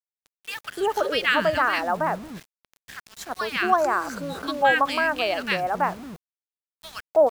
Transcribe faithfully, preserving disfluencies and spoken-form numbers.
เรียกคนอื่นเข้าไปด่าแล้วแบบขาดตัวช่วยอ่ะคือคืองงมากๆเลยอ่ะแกแล้วแบบโกรธ